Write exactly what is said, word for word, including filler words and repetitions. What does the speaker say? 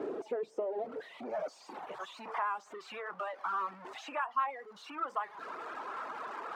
her soul. Yes. You know, she passed this year, but um, she got hired and she was like